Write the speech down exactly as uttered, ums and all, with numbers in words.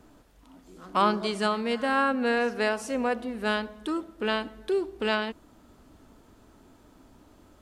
En disant, mesdames, versez-moi du vin tout plein, tout plein.